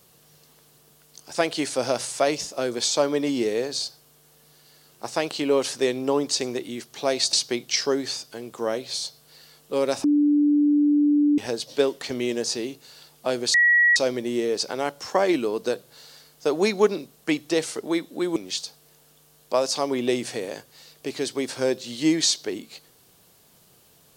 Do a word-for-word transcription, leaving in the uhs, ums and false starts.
I thank you for her faith over so many years. I thank you, Lord, for the anointing that you've placed to speak truth and grace. Lord, I thank you has built community over so many years. And I pray, Lord, that, that we wouldn't be different. We, we wouldn't by the time we leave here, because we've heard you speak